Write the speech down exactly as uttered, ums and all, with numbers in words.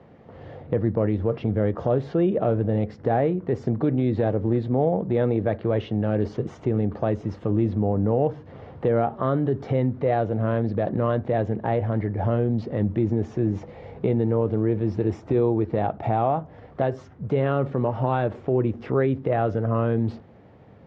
Everybody's watching very closely over the next day. There's some good news out of Lismore. The only evacuation notice that's still in place is for Lismore North. There are under ten thousand homes, about nine thousand eight hundred homes and businesses in the Northern Rivers that are still without power. That's down from a high of forty-three thousand homes